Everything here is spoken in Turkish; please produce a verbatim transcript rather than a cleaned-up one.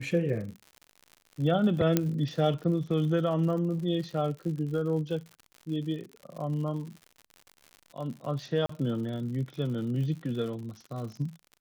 bir şey yani. Yani ben bir şarkının sözleri anlamlı diye şarkı güzel olacak diye bir anlam an, an- şey yapmıyorum yani yüklemiyorum. Müzik güzel olması lazım.